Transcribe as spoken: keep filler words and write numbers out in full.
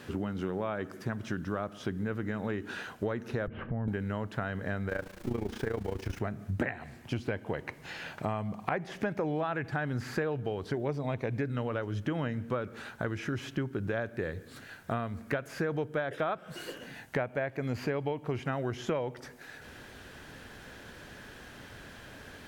winds are like. Temperature dropped significantly. Whitecaps formed in no time, and that little sailboat just went bam, just that quick. Um, I'd spent a lot of time in sailboats. It wasn't like I didn't know what I was doing, but I was sure stupid that day. Um, got the sailboat back up, got back in the sailboat because now we're soaked.